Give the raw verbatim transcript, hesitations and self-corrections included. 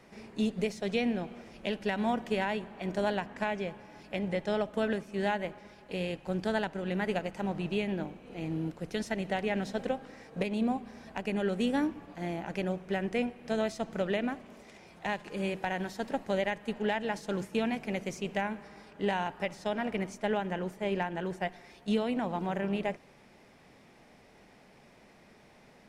y desoyendo el clamor que hay en todas las calles, en, de todos los pueblos y ciudades, eh, con toda la problemática que estamos viviendo en cuestión sanitaria, nosotros venimos a que nos lo digan, eh, a que nos planteen todos esos problemas, a, eh, para nosotros poder articular las soluciones que necesitan las personas, que necesitan los andaluces y las andaluzas. Y hoy nos vamos a reunir aquí.